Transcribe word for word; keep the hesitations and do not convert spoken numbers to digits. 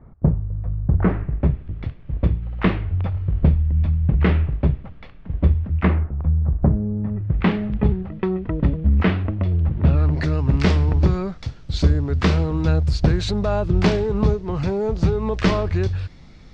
By the lane with my hands in my pocket.